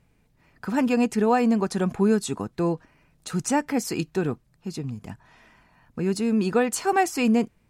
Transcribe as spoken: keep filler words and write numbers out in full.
그 환경에 들어와 있는 것처럼 보여주고 또 조작할 수 있도록 해줍니다. 뭐 요즘 이걸 체험할 수 있는